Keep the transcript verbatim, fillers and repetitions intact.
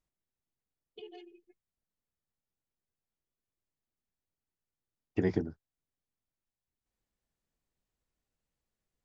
كده كده.